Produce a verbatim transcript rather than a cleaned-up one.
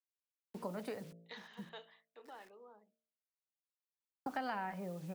Cuộc nói chuyện. Đúng rồi, đúng rồi. Một cái là hiểu hiểu